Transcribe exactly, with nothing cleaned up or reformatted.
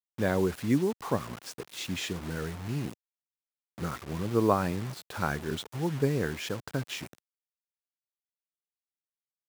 Now if you will promise that she shall marry me, not one of the lions, tigers, or bears shall touch you."